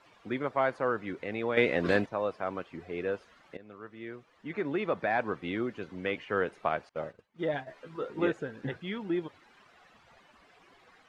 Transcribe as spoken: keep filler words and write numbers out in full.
leave a five-star review anyway, and then tell us how much you hate us in the review. You can leave a bad review, just make sure it's five stars. Yeah, l- listen, yeah. if you leave a